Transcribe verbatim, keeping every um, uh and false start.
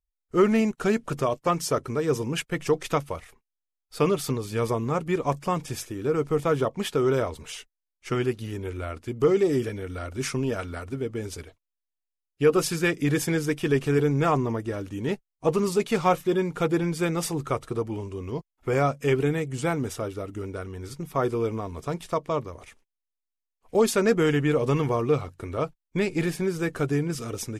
Örneğin Kayıp Kıta Atlantis hakkında yazılmış pek çok kitap var. Sanırsınız yazanlar bir Atlantisliyle röportaj yapmış da öyle yazmış. Şöyle giyinirlerdi, böyle eğlenirlerdi, şunu yerlerdi ve benzeri. Ya da size irisinizdeki lekelerin ne anlama geldiğini, adınızdaki harflerin kaderinize nasıl katkıda bulunduğunu veya evrene güzel mesajlar göndermenizin faydalarını anlatan kitaplar da var. Oysa ne böyle bir adanın varlığı hakkında, ne irisinizle kaderiniz arasındaki